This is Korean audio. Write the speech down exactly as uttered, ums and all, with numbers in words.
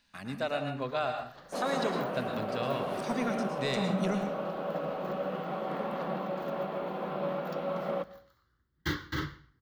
아니다라는 거가 사회적으로 일단 먼저 사회 같은 네. 좀 이런